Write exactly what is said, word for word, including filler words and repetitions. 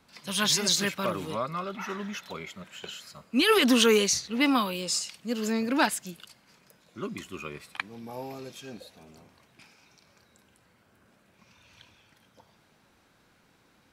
To że że paruwa, no ale dużo lubisz pojeść, no przecież co? Nie lubię dużo jeść, lubię mało jeść. Nie rozumiem grubaski. Lubisz dużo jeść? No mało, ale często, no.